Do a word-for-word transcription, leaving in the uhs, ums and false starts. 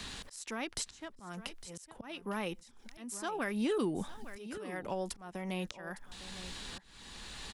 Striped Chipmunk Striped is quite chipmunk right, is quite and right. so are you, so are declared you. Old Mother Nature. Old Mother Nature.